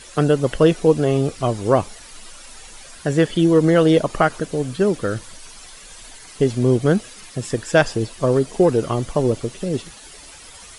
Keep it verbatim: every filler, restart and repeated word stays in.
under the playful name of Rough, as if he were merely a practical joker. His movements and successes are recorded on public occasions.